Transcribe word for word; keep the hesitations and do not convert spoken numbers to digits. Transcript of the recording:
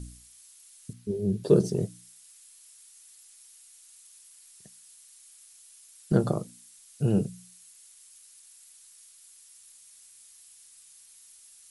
うん、そうですね。なんか、うん。